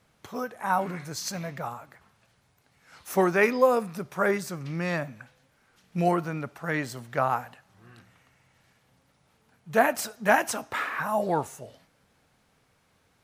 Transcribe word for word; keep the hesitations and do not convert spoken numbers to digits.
put out of the synagogue. For they loved the praise of men more than the praise of God. That's, that's a powerful